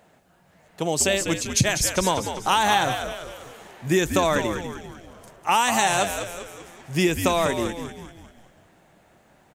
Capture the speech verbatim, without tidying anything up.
Come on, say it with your chest. Come on. I have the authority. I have the authority.